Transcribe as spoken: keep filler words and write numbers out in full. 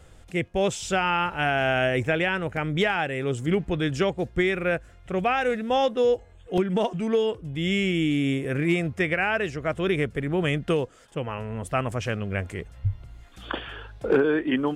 che possa eh, italiano cambiare lo sviluppo del gioco per trovare il modo o il modulo di reintegrare giocatori che per il momento insomma non stanno facendo un granché? Eh, in un